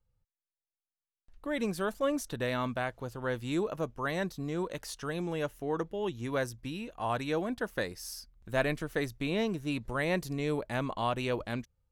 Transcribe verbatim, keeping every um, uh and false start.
Greetings, Earthlings! Today I'm back with a review of a brand new, extremely affordable U S B audio interface. That interface being the brand new M Audio M